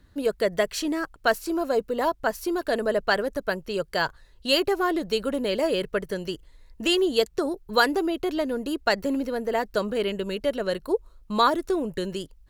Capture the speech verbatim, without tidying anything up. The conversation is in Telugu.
యొక్క దక్షిణ, పశ్చిమ వైపులా పశ్చిమ కనుమల పర్వత పంక్తి యొక్క ఏటవాలు దిగుడు నేల ఏర్పడుతుంది, దీని ఎత్తు వంద మీటర్ల నుండి పద్దెనిమిది వందల తొంభై రెండు మీటర్ల వరకు మారుతూ ఉంటుంది.